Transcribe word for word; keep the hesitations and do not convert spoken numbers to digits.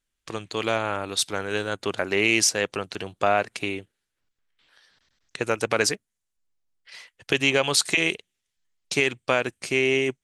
Pronto la, los planes de naturaleza, de pronto en un parque. ¿Qué tal te parece? Pues digamos que, que el parque